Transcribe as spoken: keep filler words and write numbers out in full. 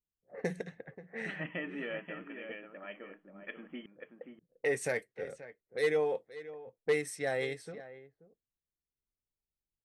Sí, bueno, tengo que decir que el tema de que pues, es sencillo, es sencillo. Exacto. Pero pese a eso,